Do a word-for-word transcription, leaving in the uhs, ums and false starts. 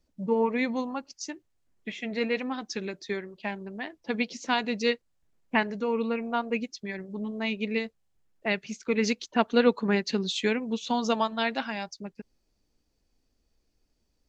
doğruyu bulmak için düşüncelerimi hatırlatıyorum kendime. Tabii ki sadece kendi doğrularımdan da gitmiyorum. Bununla ilgili e, psikolojik kitaplar okumaya çalışıyorum. Bu son zamanlarda hayatıma